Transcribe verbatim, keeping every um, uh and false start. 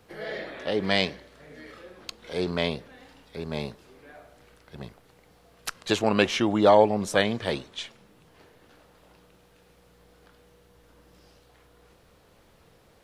Amen. Amen. Amen. Amen. Just want to make sure we all on the same page.